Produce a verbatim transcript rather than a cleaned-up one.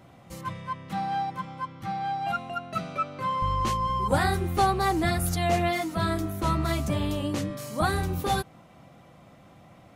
One for my master and one for my dame. One for